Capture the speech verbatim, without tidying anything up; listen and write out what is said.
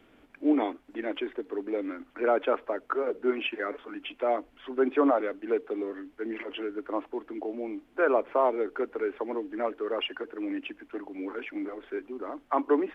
Una din aceste probleme era aceasta că dânsii ar solicita subvenționarea biletelor de mijloacele de transport în comun de la țară către, sau mă rog, din alte orașe către municipiul Târgu Mureș, unde au sediu, da? Am promis